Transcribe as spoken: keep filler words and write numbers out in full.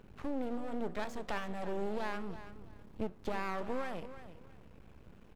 พรุ่งนี้เมื่อวันหยุดราชการหรือยังหยุดยาวด้วย